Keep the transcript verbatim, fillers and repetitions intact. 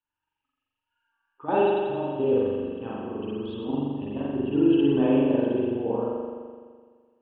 Christ taught daily in the temple of Jerusalem, and yet the Jews remained as before